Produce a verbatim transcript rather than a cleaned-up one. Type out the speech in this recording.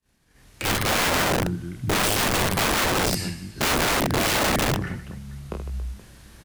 Le